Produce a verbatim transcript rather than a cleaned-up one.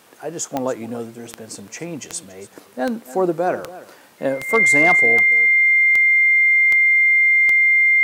I just want to let you know that there's been some changes made, and for the better. Uh, for example,